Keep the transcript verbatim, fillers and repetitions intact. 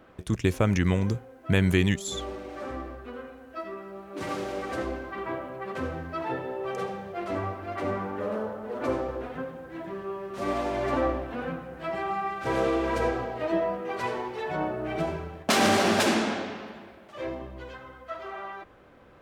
toutes les femmes du monde, même Vénus.